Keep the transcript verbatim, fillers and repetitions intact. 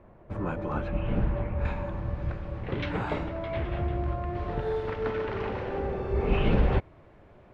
of my blood.